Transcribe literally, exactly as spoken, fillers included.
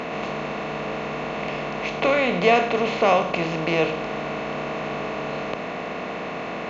что едят русалки сбер